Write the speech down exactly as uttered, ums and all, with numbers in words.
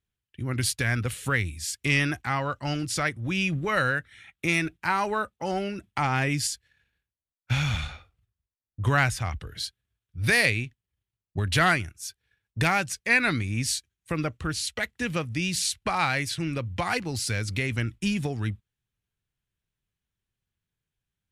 Do you understand the phrase? In our own sight. We were, in our own eyes, grasshoppers. They were giants, God's enemies, from the perspective of these spies whom the Bible says gave an evil report.